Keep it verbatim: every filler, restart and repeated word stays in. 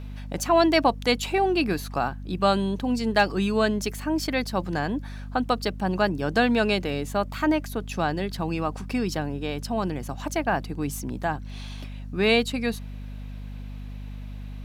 창원대 법대 최용기 교수가 이번 통진당 의원직 상실을 처분한 헌법재판관 여덟 명에 대해서 탄핵소추안을 정의와 국회의장에게 청원을 해서 화제가 되고 있습니다. 왜 최 교수